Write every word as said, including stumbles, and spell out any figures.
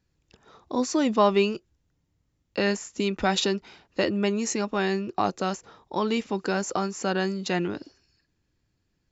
also evolving is the impression that many Singaporean authors only focus on certain genres